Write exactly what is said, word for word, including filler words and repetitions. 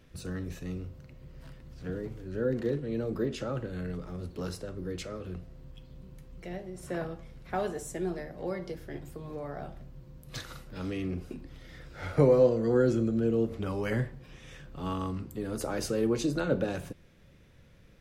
Is there anything very, very good, you know, great childhood. I was blessed to have a great childhood. Good. So how is it similar or different from Aurora? I mean, well, Aurora's in the middle of nowhere. Um, you know, it's isolated, which is not a bad thing.